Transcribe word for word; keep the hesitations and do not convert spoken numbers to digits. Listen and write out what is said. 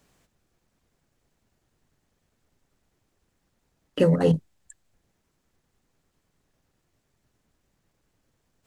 Qué guay.